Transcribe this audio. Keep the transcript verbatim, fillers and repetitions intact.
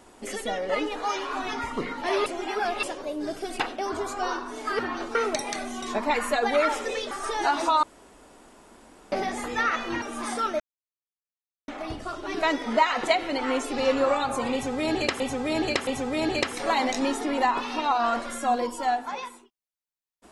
necessarily. Are you doing something because it'll just go through it? Okay, so but with a hard. Because that is solid. Ben, that definitely needs to be in your answer. You need to really, need to really, need to really explain. It needs to be that hard, solid surface.